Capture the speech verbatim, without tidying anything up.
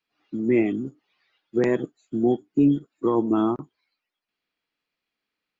Men were smoking from a